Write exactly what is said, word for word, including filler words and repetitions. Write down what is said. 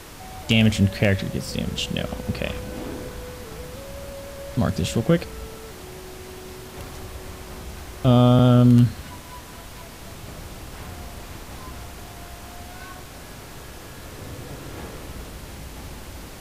Damage and character gets damaged. No. Okay. Mark this real quick. Um...